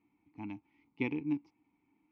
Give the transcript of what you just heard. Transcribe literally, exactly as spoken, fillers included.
kind of get it in it.